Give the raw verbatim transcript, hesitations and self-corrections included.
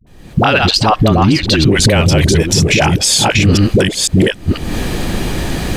I just hopped on YouTube. Wisconsin exits the shots.